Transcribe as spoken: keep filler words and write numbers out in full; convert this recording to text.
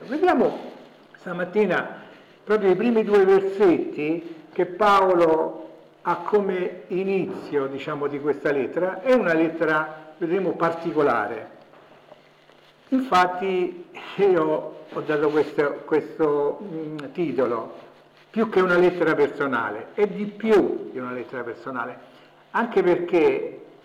Vediamo stamattina proprio i primi due versetti che Paolo ha come inizio, diciamo, di questa lettera. È una lettera, vedremo, particolare. Infatti io ho dato questo, questo mh, titolo, più che una lettera personale, è di più di una lettera personale, anche perché